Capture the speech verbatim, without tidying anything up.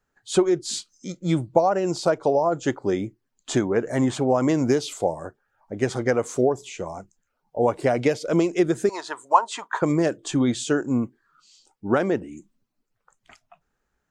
So it's, you've bought in psychologically to it, and you say, well, I'm in this far. I guess I'll get a fourth shot. Oh, okay, I guess, I mean, the thing is, if once you commit to a certain remedy,